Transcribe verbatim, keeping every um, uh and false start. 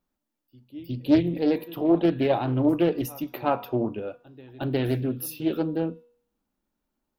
Die Gegenelektrode der Anode ist die Kathode. An der reduzierende